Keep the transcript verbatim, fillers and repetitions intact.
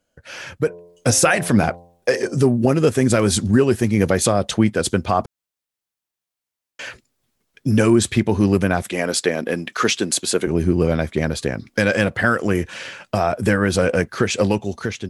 But aside from that, the one of the things I was really thinking of, I saw a tweet that's been popping, knows people who live in Afghanistan, and Christians specifically who live in Afghanistan. And, and apparently uh, there is a, a, Christ, a local Christian